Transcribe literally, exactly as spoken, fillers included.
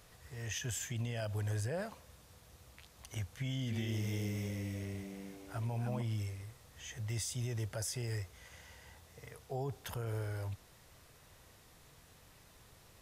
Et je suis né à Buenos Aires. Et puis, les... à un moment, il... j'ai décidé de passer autre...